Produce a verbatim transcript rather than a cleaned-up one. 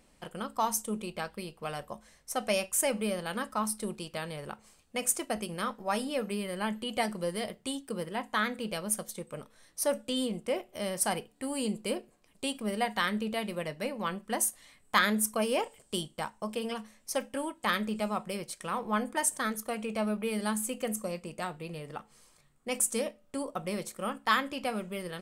இருக்குன்னா cos two theta க்கு ஈக்குவலா இருக்கும் சோ அப்ப x எப்படி எழுதலாம்னா cos two theta ன்னு எழுதலாம் நெக்ஸ்ட் பாத்தீங்கன்னா y எப்படி எழுதலாம் theta க்கு பதிலா t க்கு பதிலா tan theta வை சப்ஸ்டிட்யூட் பண்ணும் so t into sorry two into t க்கு பதிலா tan theta divided by one plus tan square theta ஓகேங்களா சோ true tan theta வை அப்படியே வெச்சுக்கலாம் one plus tan square theta வை எப்படி எழுதலாம் secant square theta அப்படினு எழுதலாம் நெக்ஸ்ட் two அப்படியே வெச்சுக்கறோம் tan theta வை எப்படி எழுதலாம்